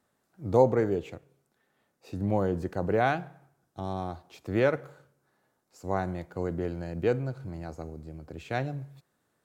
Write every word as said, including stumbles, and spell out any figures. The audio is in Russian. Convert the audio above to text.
Добрый вечер. седьмое декабря, четверг. С вами «Колыбельная бедных». Меня зовут Дима Трещанин.